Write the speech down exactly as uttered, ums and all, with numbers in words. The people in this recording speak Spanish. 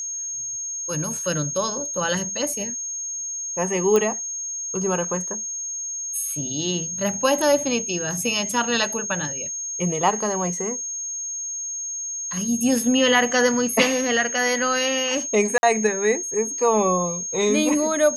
Bueno, fueron todos, todas las especies. ¿Estás segura? Última respuesta. Sí, respuesta definitiva, sin echarle la culpa a nadie. En el arca de Moisés. Ay, Dios mío, el arca de Moisés es el arca de Noé. Exacto, ¿ves? Es como... es- Ninguno